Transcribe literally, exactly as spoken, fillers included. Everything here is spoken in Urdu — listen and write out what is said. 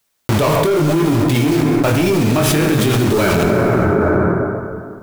ڈاکٹر معین الدین ادیم مشرق جلد دویم